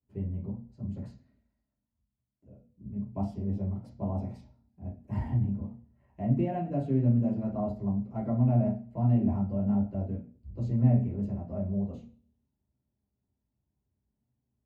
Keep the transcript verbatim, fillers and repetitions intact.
niinku semmoiseksi niinku passiivisemmaksi palaseksi. Et, niinku, en tiedä mitä syitä, mitä siellä taustalla, mutta aika monelle fanillehan toi näyttäytyy tosi merkillisenä toi muutos.